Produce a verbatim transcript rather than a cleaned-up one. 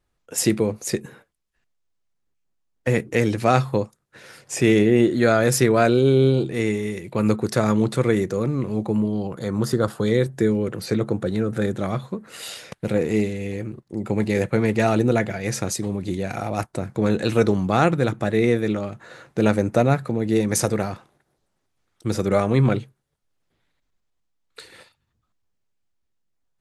Sí, po, sí. Eh, el bajo. Sí, yo a veces igual eh, cuando escuchaba mucho reggaetón o como en música fuerte o no sé, los compañeros de trabajo, re- eh, como que después me quedaba doliendo la cabeza, así como que ya basta. Como el, el retumbar de las paredes, de, los- de las ventanas, como que me saturaba. Me saturaba muy mal.